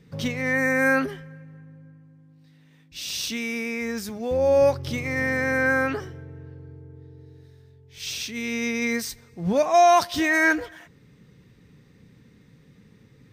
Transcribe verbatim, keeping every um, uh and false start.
She's walking. She's walking.